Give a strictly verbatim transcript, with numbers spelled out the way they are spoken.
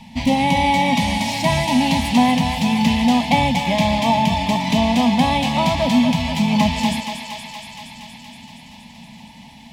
電車に詰まる君の笑顔、心ない踊り、気持ち